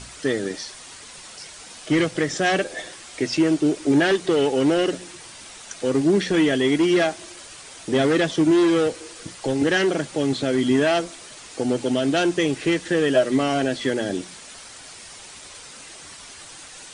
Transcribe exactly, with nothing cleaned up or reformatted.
ustedes. Quiero expresar que siento un alto honor, orgullo y alegría de haber asumido con gran responsabilidad como comandante en jefe de la Armada Nacional.